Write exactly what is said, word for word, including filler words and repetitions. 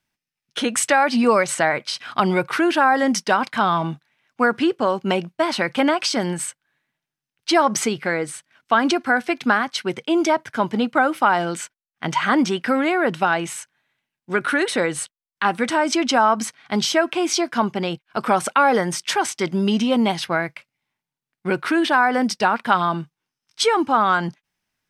Kickstart your search on recruit ireland dot com, where people make better connections. Job seekers, find your perfect match with in-depth company profiles and handy career advice. Recruiters, advertise your jobs and showcase your company across Ireland's trusted media network. recruit ireland dot com. Jump on!